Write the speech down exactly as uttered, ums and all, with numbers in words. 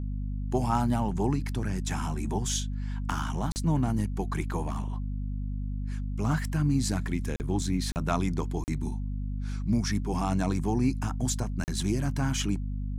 Poháňal voly, ktoré ťahali voz a hlasno na ne pokrikoval. Plachtami zakryté vozy sa dali do pohybu. Muži poháňali voly a ostatné zvieratá šli